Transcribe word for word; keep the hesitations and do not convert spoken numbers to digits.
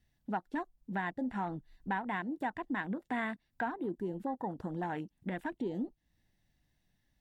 vật chất và tinh thần, bảo đảm cho cách mạng nước ta có điều kiện vô cùng thuận lợi để phát triển.